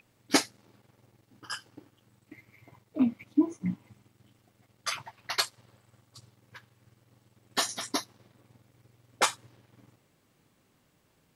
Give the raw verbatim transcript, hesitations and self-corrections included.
え、拭きますね。